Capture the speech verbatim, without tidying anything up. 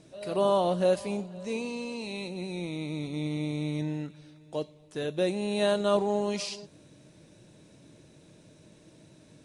إكراه في الدين قد تبين الرشد